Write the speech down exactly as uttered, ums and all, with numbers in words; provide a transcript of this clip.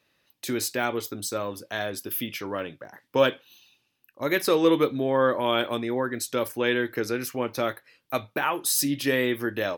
to establish themselves as the feature running back. But I'll get to a little bit more on, on the Oregon stuff later because I just want to talk about C J Verdell.